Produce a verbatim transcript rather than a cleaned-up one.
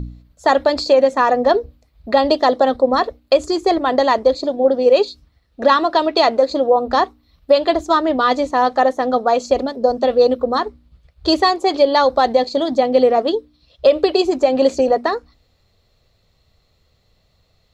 సర్పంచ్ చేద సారంగం, గండి కల్పన Kumar, STCL మండల అధ్యక్షులు మూడు వీరేష్, గ్రామ కమిటీ అధ్యక్షులు ఓంకార్, వెంకటస్వామి మాజీ సహకార సంఘం vice chairman దొంతర Venukumar, Kisan cell జిల్లా ఉపాధ్యక్షులు జంగిలి రవి, ఎంపీటీసీ జంగిలి శ్రీలత,